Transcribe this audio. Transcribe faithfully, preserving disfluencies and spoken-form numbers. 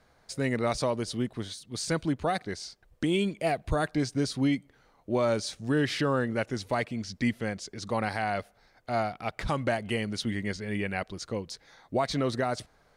thing that I saw this week was was simply practice. Being at practice this week was reassuring that this Vikings defense is going to have uh, a comeback game this week against the Indianapolis Colts. Watching those guys